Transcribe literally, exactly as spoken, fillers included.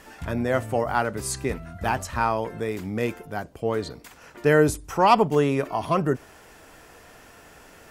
and therefore out of his skin. That's how they make that poison. There's probably a hundred